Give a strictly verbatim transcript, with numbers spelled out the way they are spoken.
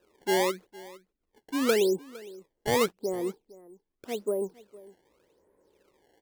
Words. Too many. Honest man. Puzzling.